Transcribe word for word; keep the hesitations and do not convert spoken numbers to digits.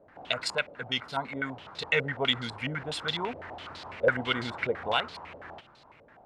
Except a big thank you to everybody who's viewed this video, everybody who's clicked like,